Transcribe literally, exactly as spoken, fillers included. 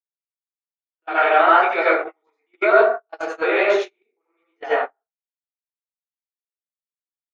La gramàtica compositiva esdevé així un mitjà.